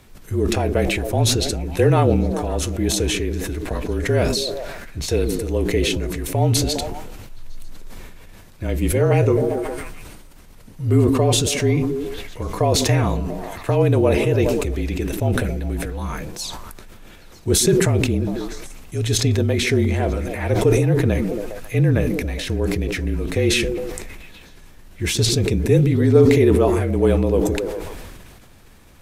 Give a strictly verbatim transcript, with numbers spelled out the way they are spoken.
who are tied back to your phone system, their nine one one calls will be associated to the proper address instead of the location of your phone system. Now, if you've ever had to move across the street or across town, you probably know what a headache it can be to get the phone company to move your lines. With SIP trunking, you'll just need to make sure you have an adequate interconnect, internet connection working at your new location. Your system can then be relocated without having to wait on the local